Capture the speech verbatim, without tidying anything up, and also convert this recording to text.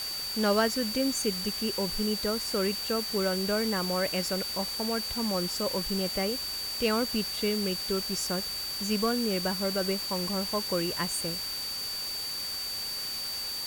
নৱাজুদ্দিন ছিদ্দিকী অভিনীত চৰিত্ৰ পুৰন্দৰ নামৰ এজন অসমৰ্থ মঞ্চ অভিনেতাই তেওঁৰ পিতৃৰ মৃত্যুৰ পিছত জীৱন নিৰ্বাহৰ বাবে সংঘৰ্ষ কৰি আছে।